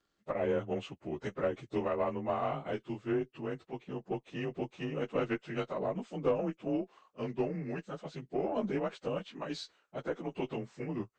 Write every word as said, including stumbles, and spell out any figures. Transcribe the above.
Praia, vamos supor, tem praia que tu vai lá no mar, aí tu vê, tu entra um pouquinho, um pouquinho, um pouquinho, aí tu vai ver que tu já tá lá no fundão e tu andou muito, né? Tu fala assim, pô, andei bastante, mas até que eu não tô tão fundo.